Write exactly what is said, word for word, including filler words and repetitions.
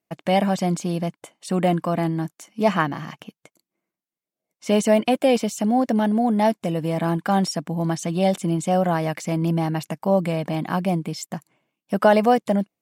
perhosen siivet, sudenkorennot ja hämähäkit. Seisoin eteisessä muutaman muun näyttelyvieraan kanssa puhumassa Jeltsinin seuraajakseen nimeämästä K G B:n agentista, joka oli voittanut